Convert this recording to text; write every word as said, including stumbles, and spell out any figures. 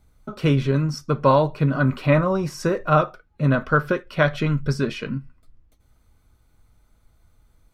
On occasions, the ball can uncannily sit up in a perfect catching position.